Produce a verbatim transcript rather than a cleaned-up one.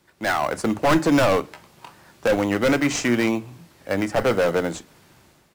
Now, it's important to note that when you're going to be shooting any type of evidence,